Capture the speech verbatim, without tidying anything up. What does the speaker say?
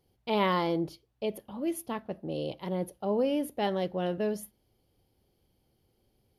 And it's always stuck with me. And it's always been like one of those